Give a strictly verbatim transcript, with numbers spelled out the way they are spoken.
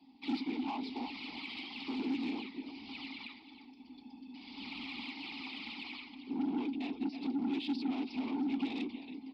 Just be impossible. Look at this delicious mozzarella beginning.